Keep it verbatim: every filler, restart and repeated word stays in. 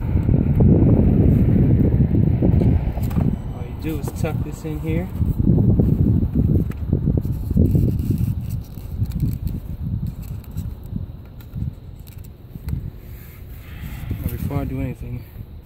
All you do is tuck this in here. Now before I do anything,